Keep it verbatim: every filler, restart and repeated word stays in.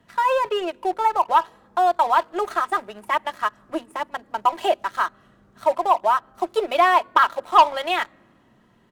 ใช่อะดีกูก็เลยบอกว่าเออแต่ว่าลูกค้าสั่งวิงแซบนะคะวิงแซบมันมันต้องเผ็ดอะค่ะเขาก็บอกว่าเขากินไม่ได้ปากเขาพองแล้วเนี่ย